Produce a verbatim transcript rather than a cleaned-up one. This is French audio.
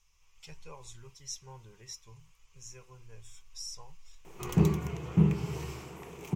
quatorze lotissement de l'Eston, zéro neuf, cent.